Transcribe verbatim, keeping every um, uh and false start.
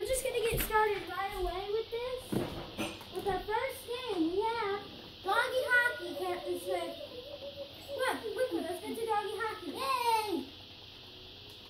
We're just going to get started right away with this. With our first game, we have Doggy Hockey. It's with, come on, quickly, let's get to Doggy Hockey. Yay!